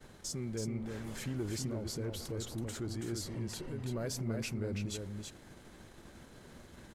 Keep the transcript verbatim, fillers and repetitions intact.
denn viele wissen auch selbst, was gut für sie ist und die meisten Menschen werden nicht